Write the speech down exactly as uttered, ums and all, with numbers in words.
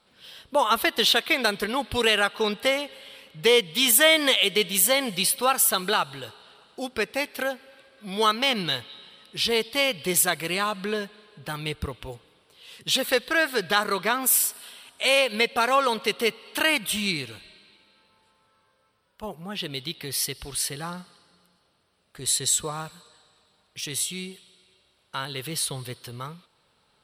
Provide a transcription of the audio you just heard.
Bon, en fait, chacun d'entre nous pourrait raconter des dizaines et des dizaines d'histoires semblables, ou peut-être moi-même, j'ai été désagréable dans mes propos. J'ai fait preuve d'arrogance et mes paroles ont été très dures. Bon, moi je me dis que c'est pour cela que ce soir, Jésus a enlevé son vêtement